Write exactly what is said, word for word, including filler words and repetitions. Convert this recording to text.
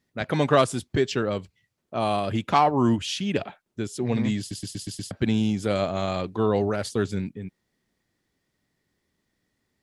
And I come across this picture of uh, Hikaru Shida, this mm-hmm. one of these Japanese uh, uh, girl wrestlers in, in